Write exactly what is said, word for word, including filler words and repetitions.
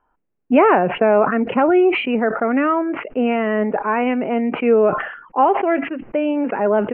Yeah, so I'm Kelly, she, her pronouns, and I am into all sorts of things. I love to